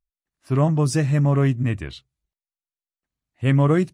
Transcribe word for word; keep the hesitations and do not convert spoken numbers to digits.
Tromboze hemoroid nedir? Hemoroid,